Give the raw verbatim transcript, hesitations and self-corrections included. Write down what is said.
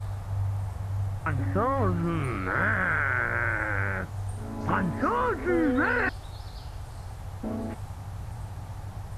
Franzosen, äh. Franzosen, äh.